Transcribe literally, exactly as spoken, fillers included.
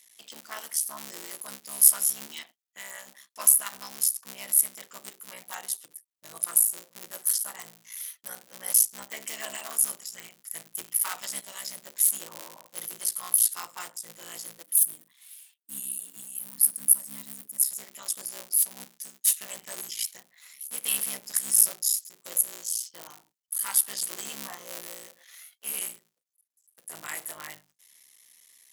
É que é um bocado a questão de eu quando estou sozinha, ah, posso dar-me ao luxo de comer sem ter que ouvir comentários, porque eu não faço comida de restaurante, não- mas não tenho que agradar aos outros, né? Portanto, tipo, favas nem toda a gente aprecia, ou ervilhas com ovos escalfados nem toda a gente aprecia. E, e uma pessoa estando sozinha às vezes apetece fazer aquelas coisas, eu sou muito experimentalista e até invento risotos de coisas, sei lá, raspas de lima, eh, eh, também, também.